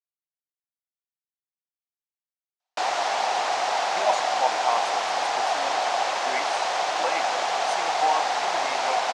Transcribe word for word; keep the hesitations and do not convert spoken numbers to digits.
He also performed concerts in Switzerland, Greece, Malaysia, Singapore, Indonesia,